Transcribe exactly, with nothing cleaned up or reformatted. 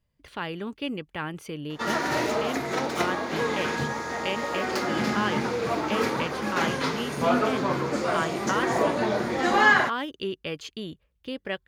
फाइलों के निपटान से लेकर M O R P H, N H A I, N H I D C N, I R C, I A H E के प्रक